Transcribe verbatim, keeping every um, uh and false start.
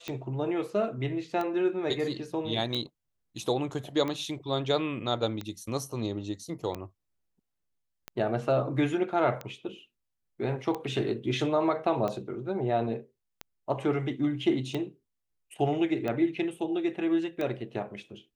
için kullanıyorsa bilinçlendirirdim ve Peki gerekirse onun yani işte onun kötü bir amaç için kullanacağını nereden bileceksin? Nasıl tanıyabileceksin ki onu? ya mesela gözünü karartmıştır. Yani çok bir şey ışınlanmaktan bahsediyoruz değil mi? Yani atıyorum bir ülke için sonunu ge- ya bir ülkenin sonunu getirebilecek bir hareket yapmıştır.